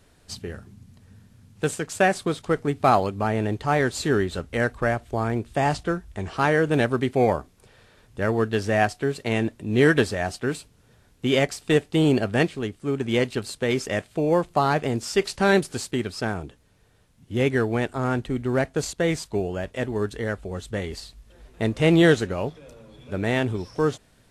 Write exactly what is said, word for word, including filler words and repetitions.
sphere. The success was quickly followed by an entire series of aircraft flying faster and higher than ever before. There were disasters and near disasters. The X fifteen eventually flew to the edge of space at four, five, and six times the speed of sound. Yeager went on to direct the space school at Edwards Air Force Base. And ten years ago, the man who first